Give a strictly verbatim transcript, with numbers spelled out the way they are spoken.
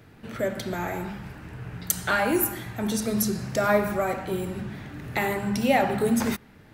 Prepped my eyes. I'm just going to dive right in, and yeah, we're going to be